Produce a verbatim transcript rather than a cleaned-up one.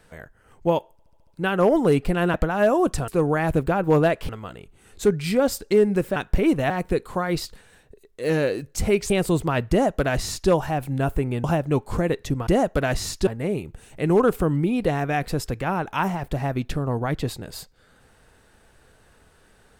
Well, not only can I not, but I owe a ton. The wrath of God, well, that kind of money. So just in the fact, pay that, fact that Christ uh, takes, cancels my debt, but I still have nothing in, I have no credit to my debt, but I still have my name. In order for me to have access to God, I have to have eternal righteousness.